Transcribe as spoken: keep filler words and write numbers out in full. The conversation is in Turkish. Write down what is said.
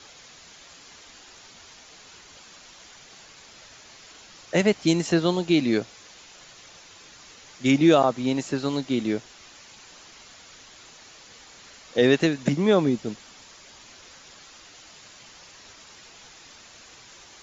Evet, yeni sezonu geliyor. Geliyor abi, yeni sezonu geliyor. Evet evet, bilmiyor muydun?